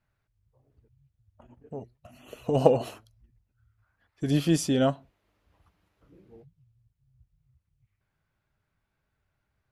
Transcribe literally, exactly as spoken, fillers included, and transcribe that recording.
Oh. Oh, c'est difficile, hein?